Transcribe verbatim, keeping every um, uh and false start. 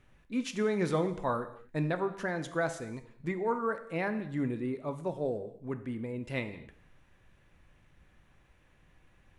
each doing his own part and never transgressing, the order and unity of the whole would be maintained.